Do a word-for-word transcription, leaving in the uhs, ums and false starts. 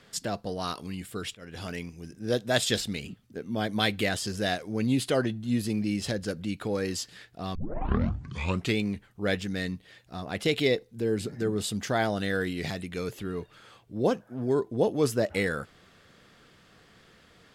up a lot when you first started hunting with that. That's just me. My, my guess is that when you started using these heads up decoys, um, hunting regimen, um, I take it there's, there was some trial and error you had to go through. What were, what was the error?